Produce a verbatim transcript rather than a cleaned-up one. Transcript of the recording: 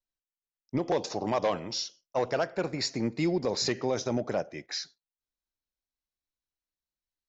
No pot formar, doncs, el caràcter distintiu dels segles democràtics.